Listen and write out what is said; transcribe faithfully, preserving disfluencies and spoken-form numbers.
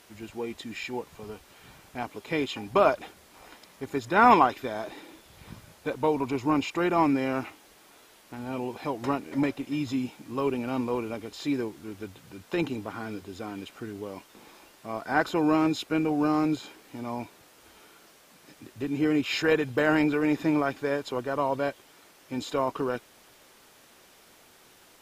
They're just way too short for the application. But if it's down like that, that bolt will just run straight on there, and that'll help run, make it easy loading and unloading. I could see the, the, the thinking behind the design is pretty well. Uh, axle runs, spindle runs, you know, didn't hear any shredded bearings or anything like that, so I got all that installed correct.